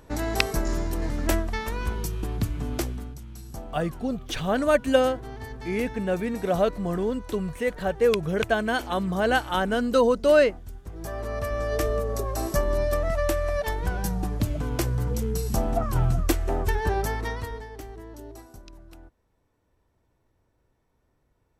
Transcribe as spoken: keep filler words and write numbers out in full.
ऐकून छान वाटलं! एक नवीन ग्राहक म्हणून तुमचे खाते उघडताना आम्हाला आनंद होतोय.